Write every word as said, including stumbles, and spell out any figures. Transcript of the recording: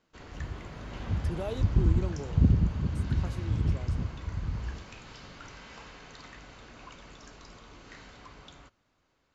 드라이브 이런 거 하시는 줄 아세요?